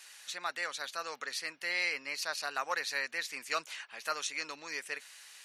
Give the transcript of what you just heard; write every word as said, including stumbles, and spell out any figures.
José Mateos ha estado presente en esas labores de extinción, ha estado siguiendo muy de cerca